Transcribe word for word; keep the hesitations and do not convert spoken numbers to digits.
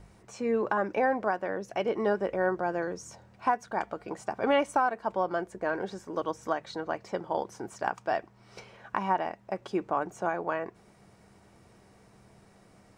to um, Aaron Brothers. I didn't know that Aaron Brothers had scrapbooking stuff. I mean, I saw it a couple of months ago, and it was just a little selection of like Tim Holtz and stuff, but I had a, a coupon, so I went.